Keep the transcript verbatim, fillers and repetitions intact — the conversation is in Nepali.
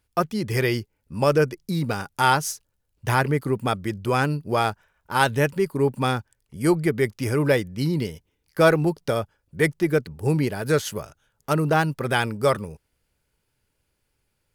अति धेरै मदद ईमा आस, धार्मिक रूपमा विद्वान वा आध्यात्मिक रूपमा योग्य व्यक्तिहरूलाई दिइने करमुक्त व्यक्तिगत भूमि राजस्व अनुदान प्रदान गर्नु।